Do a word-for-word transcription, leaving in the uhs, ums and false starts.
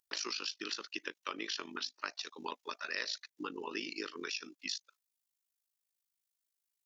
diversos estils arquitectònics amb mestratge com el plateresc, manuelí i renaixentista.